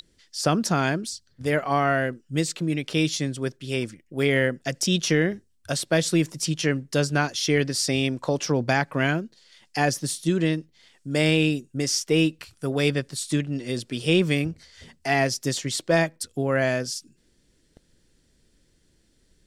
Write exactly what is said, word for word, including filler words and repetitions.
Sometimes there are miscommunications with behavior where a teacher, especially if the teacher does not share the same cultural background as the student, may mistake the way that the student is behaving as disrespect or as